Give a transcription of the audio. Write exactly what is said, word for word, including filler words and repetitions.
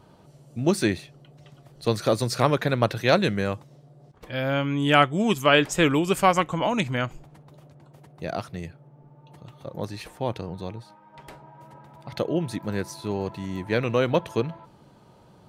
Muss ich. Sonst, sonst haben wir keine Materialien mehr. Ähm, ja gut, weil Zellulosefasern kommen auch nicht mehr. Ja, ach nee. Gerade mal sich fort und so alles. Ach, da oben sieht man jetzt so die... Wir haben eine neue Mod drin.